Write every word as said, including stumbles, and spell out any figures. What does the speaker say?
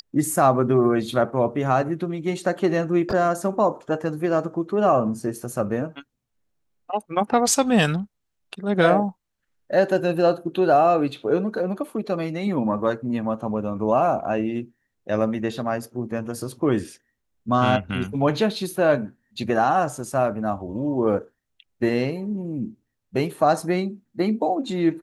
E sábado a gente vai pro Hop Hari e domingo a gente tá querendo ir pra São Paulo, porque tá tendo virada cultural, não sei se tá sabendo. Não, não tava sabendo. Que É, legal. é, tá tendo virada cultural e, tipo, eu nunca, eu nunca fui também em nenhuma. Agora que minha irmã tá morando lá, aí ela me deixa mais por dentro dessas coisas. Mas um Uhum. monte de artista de graça, sabe, na rua, bem, bem fácil, bem, bem bom de ir.